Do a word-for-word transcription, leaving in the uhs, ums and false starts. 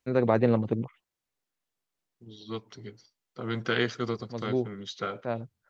عندك بعدين لما تكبر. بالظبط كده. طب انت ايه خططك طيب في مظبوط المستقبل؟ فعلا.